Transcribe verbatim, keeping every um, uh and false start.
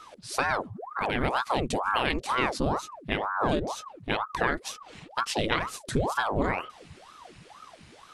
So, are they willing to find castles and woods and parks and see us to the world?